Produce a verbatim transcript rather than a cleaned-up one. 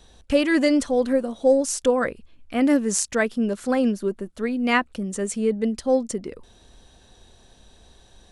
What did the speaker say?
Peter then told her the whole story, and of his striking the flames with the three napkins as he had been told to do.